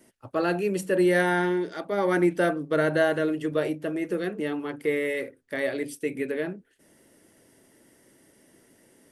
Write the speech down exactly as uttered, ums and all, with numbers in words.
Apalagi misteri yang apa wanita berada dalam jubah hitam itu kan, yang make kayak lipstick gitu kan.